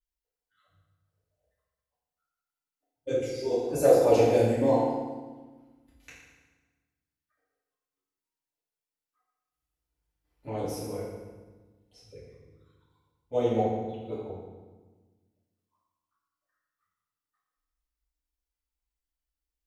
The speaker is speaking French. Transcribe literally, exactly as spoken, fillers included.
Même toujours. Après, ça ne sera jamais un humain. Ouais, c'est vrai. C'est vrai. Ouais, il ment, complètement.